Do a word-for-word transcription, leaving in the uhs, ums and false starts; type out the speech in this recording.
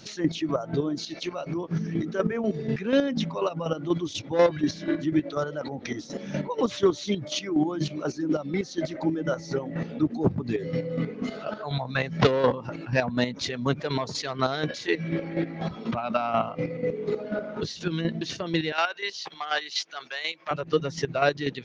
incentivador, incentivador e também um grande colaborador dos pobres de Vitória da Conquista. Como o senhor sentiu hoje fazendo a missa de encomendação do corpo dele? Um momento realmente muito emocionante para os familiares, mas também para toda a cidade de